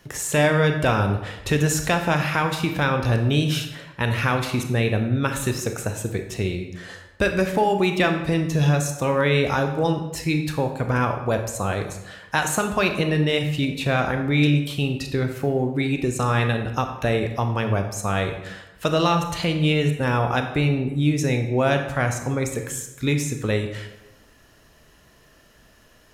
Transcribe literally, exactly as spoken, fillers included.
Sarah Dunn, to discover how she found her niche and how she's made a massive success of it too. But before we jump into her story, I want to talk about websites. At some point in the near future, I'm really keen to do a full redesign and update on my website. For the last ten years now, I've been using WordPress almost exclusively.